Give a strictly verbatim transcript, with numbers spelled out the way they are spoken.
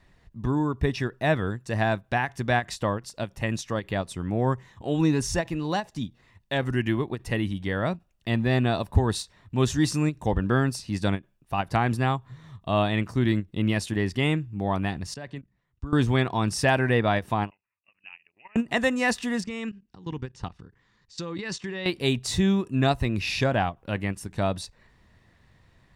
Brewer pitcher ever to have back-to-back starts of ten strikeouts or more. Only the second lefty ever to do it with Teddy Higuera. And then, uh, of course, most recently, Corbin Burnes. He's done it five times now, uh, and including in yesterday's game. More on that in a second. Brewers win on Saturday by a final of nine to one. And then yesterday's game, a little bit tougher. So yesterday, a two nothing shutout against the Cubs.